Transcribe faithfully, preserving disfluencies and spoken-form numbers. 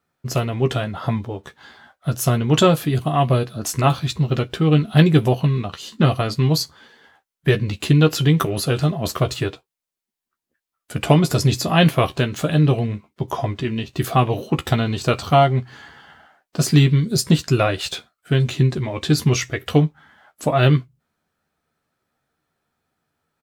und seiner Mutter in Hamburg. Als seine Mutter für ihre Arbeit als Nachrichtenredakteurin einige Wochen nach China reisen muss, werden die Kinder zu den Großeltern ausquartiert. Für Tom ist das nicht so einfach, denn Veränderung bekommt ihm nicht. Die Farbe Rot kann er nicht ertragen. Das Leben ist nicht leicht für ein Kind im Autismus-Spektrum, vor allem